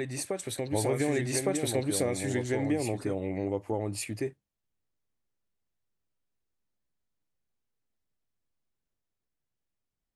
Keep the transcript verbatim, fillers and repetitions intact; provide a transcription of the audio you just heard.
Les dispatchs, parce qu'en plus, on revient les dispatchs, parce qu'en plus, c'est un sujet que j'aime bien, donc on, on va pouvoir en discuter.